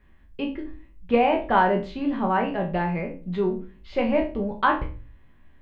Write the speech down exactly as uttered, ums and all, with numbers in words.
ਇੱਕ ਗ਼ੈਰ ਕਾਰਜਸ਼ੀਲ ਹਵਾਈ ਅੱਡਾ ਹੈ ਜੋ ਸ਼ਹਿਰ ਤੋਂ ਅੱਠ